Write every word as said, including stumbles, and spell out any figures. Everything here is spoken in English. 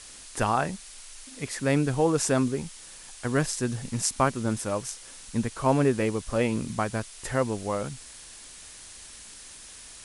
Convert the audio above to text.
"Die?" exclaimed the whole assembly, arrested in spite of themselves in the comedy they were playing by that terrible word.